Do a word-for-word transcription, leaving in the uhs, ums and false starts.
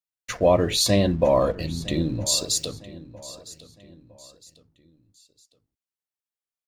Freshwater sandbar and dune system.